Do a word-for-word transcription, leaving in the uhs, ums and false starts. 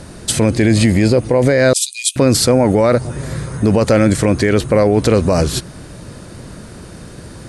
As fronteiras de divisa, a prova é essa, a expansão agora do Batalhão de Fronteiras para outras bases.